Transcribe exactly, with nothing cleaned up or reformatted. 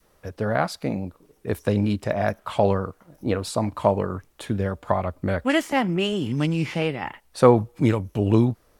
They're asking if they need to add color, you know, some color to their product mix. What does that mean when you say that? So, you know, blue